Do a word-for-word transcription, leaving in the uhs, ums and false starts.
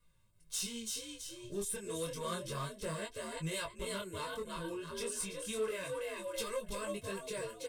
उस नौजवान जानता है ने अपना नक खोल च सिरकी ओढ़िया, चलो बाहर निकल चल।